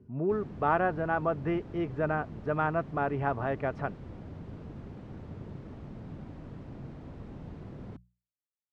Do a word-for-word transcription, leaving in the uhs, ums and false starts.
मूल बाह्र जना मध्ये एकजना जमानतमा रिहा भएका छन्।